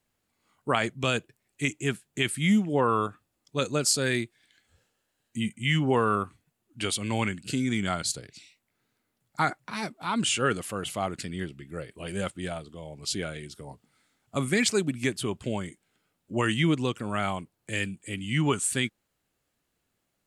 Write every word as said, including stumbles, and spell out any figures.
Right. But if, if you were, let, let's say you, you were just anointed king of the United States, I, I, I'm sure the first five to ten years would be great. Like the F B I is gone, the C I A is gone. Eventually we'd get to a point where you would look around and, and you would think